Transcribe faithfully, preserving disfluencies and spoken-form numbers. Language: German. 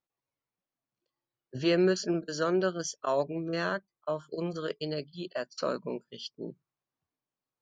Wir müssen besonderes Augenmerk auf unsere Energieerzeugung richten.